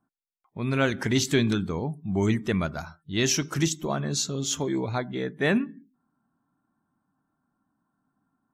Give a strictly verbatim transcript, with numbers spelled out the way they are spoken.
오늘날 그리스도인들도 모일 때마다 예수 그리스도 안에서 소유하게 된